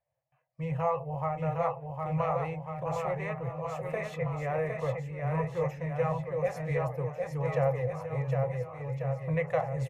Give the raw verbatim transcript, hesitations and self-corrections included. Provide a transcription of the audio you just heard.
မီဟာဝဟာနာကဝဟာနာရီဩစတြေးလျတွင်အသက်ရှင်နေရတဲ့အတွက်မျိုးပျော်ရွှင်ကြောင်း S B S တို့ပြောကြားခဲ့ပြောကြားခဲ့ပြောကြားခဲ့မနစ်က